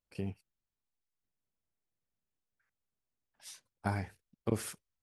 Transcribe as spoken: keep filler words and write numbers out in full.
Ok. Ay, uf.